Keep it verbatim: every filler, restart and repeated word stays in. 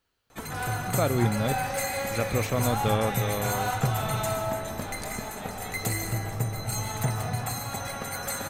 Paru innych zaproszono do, do